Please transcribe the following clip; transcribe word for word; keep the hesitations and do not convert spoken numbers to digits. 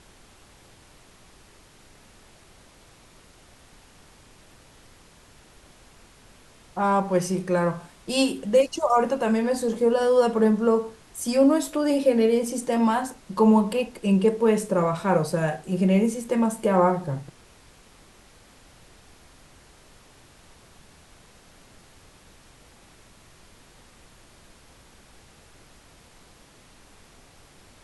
Ah, pues sí, claro. Y de hecho, ahorita también me surgió la duda, por ejemplo, si uno estudia ingeniería en sistemas, ¿cómo qué, en qué puedes trabajar? O sea, ingeniería en sistemas, ¿qué abarca?